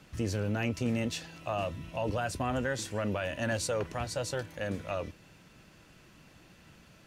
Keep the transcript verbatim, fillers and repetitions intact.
These are the nineteen inch uh, all-glass monitors run by an N S O processor, and uh,